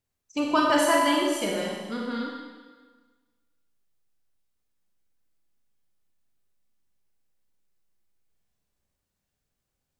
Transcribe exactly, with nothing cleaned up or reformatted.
Sim, com antecedência, né? Uhum.